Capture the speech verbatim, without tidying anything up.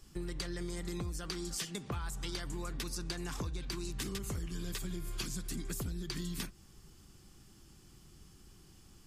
The girl made the news I reach. The boss they a road but so then how you do it. You're afraid you live for live cause you think me smell the beef.